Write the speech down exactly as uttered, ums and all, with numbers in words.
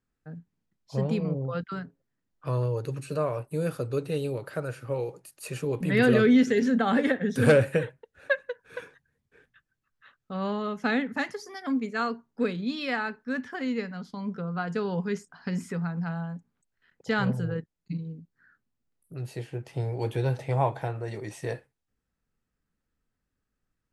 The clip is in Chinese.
嗯，是蒂姆·伯哦顿。哦，我都不知道，因为很多电影我看的时候，其实我并没有不知道。留意谁是导演是吧？对，哦，反正反正就是那种比较诡异啊、哥特一点的风格吧，就我会喜很喜欢他这样子的哦，电影。嗯，其实挺，我觉得挺好看的，有一些。